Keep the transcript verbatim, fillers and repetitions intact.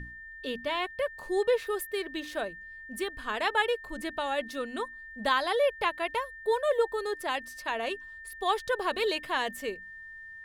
এটা একটা খুবই স্বস্তির বিষয় যে ভাড়া বাড়ি খুঁজে পাওয়ার জন্য দালালির টাকাটা কোনও লুকোনো চার্জ ছাড়াই স্পষ্টভাবে লেখা আছে।